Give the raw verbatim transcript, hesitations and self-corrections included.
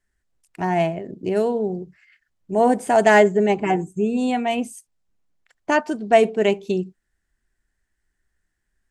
Ah, é, eu morro de saudades da minha casinha, mas tá tudo bem por aqui.